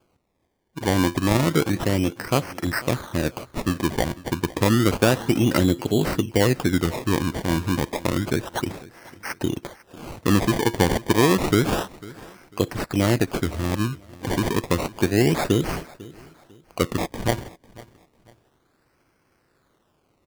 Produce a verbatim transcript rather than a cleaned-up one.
Seine Gnade und seine Kraft und Schwachheit zu bekommen, dass da für ihn eine große Beute, die dafür im Psalm hundertdreiundsechzig steht. Denn es ist etwas Großes, Gottes Gnade zu haben, es ist etwas Großes, Gottes Kraft